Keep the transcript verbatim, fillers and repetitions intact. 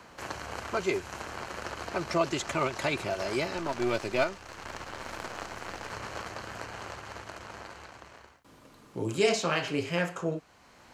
Mind you, I haven't tried this currant cake out there yet, that might be worth a go. Well, yes, I actually have caught